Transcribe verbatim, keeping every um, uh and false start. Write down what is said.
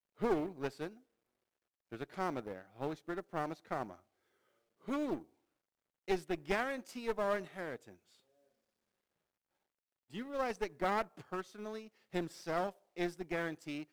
Who, listen, there's a comma there. Holy Spirit of promise, comma. Who is the guarantee of our inheritance? Do you realize that God personally, himself, is the guarantee